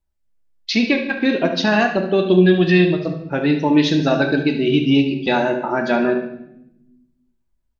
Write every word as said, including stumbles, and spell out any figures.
ठीक है फिर, अच्छा है तब तो तुमने मुझे मतलब हर इंफॉर्मेशन ज्यादा करके दे ही दी है कि क्या है, कहाँ जाना है।